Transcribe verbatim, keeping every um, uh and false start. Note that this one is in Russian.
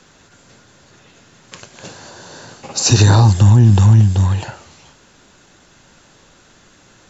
сериал ноль ноль ноль